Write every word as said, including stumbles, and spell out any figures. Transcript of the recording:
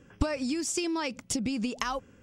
But you seem like to be the out